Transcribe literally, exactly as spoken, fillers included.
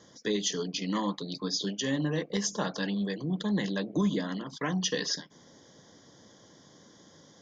Specie oggi nota di questo genere è stata rinvenuta nella Guyana francese.